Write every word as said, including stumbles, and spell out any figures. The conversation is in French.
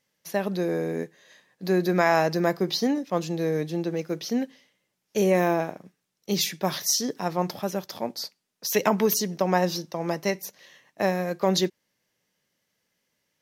de, de, de, ma, de ma copine, enfin d'une de, d'une de mes copines. Et, euh, et je suis partie à vingt-trois heures trente. C'est impossible dans ma vie, dans ma tête. Euh, quand j'ai